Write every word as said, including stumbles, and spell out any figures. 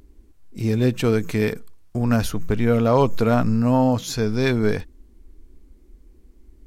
y el hecho de que una es superior a la otra no se debe